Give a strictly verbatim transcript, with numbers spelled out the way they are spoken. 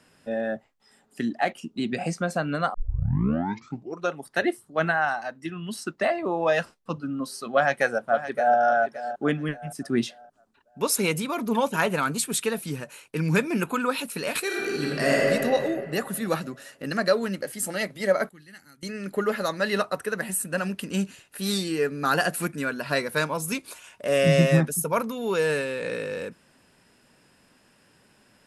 آه، في الاكل، بحيث مثلا ان انا باوردر مختلف وانا اديله النص بتاعي وهو ياخد النص وهكذا، فبتبقى وين وين سيتويشن. بص، هي دي برضو نقطة عادي، انا ما عنديش مشكلة فيها. المهم ان كل واحد في الاخر يبقى ليه طبقه بياكل فيه لوحده. انما جو ان يبقى في صينية كبيرة بقى كلنا قاعدين كل واحد عمال يلقط كده، بحس ان انا ممكن ايه في معلقة تفوتني ولا حاجة، فاهم قصدي؟ آه بس برضو آه